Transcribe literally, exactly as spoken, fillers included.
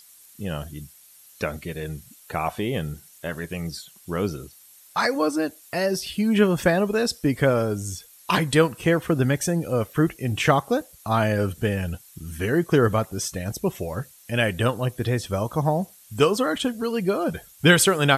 you know, you dunk it in coffee and everything's roses. I wasn't as huge of a fan of this because I don't care for the mixing of fruit and chocolate. I have been very clear about this stance before, and I don't like the taste of alcohol. Those are actually really good. They're certainly not